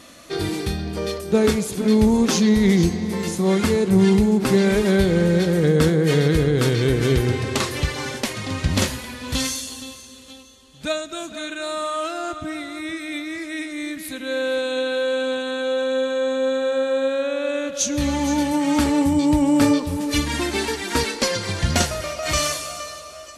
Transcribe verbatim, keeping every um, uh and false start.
da ispruži svoje ruke. Da dograbim sreću